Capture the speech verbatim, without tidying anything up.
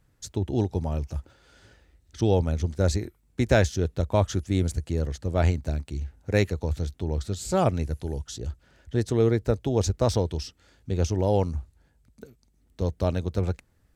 Sä tuut ulkomailta Suomeen, sun pitäisi, pitäisi syöttää kaksikymmentä viimeistä kierrosta vähintäänkin reikäkohtaiset tulokset, sä saa niitä tuloksia. No sit sulla yritetään tuoda se tasoitus, mikä sulla on tota, niin kuin tämmöisellä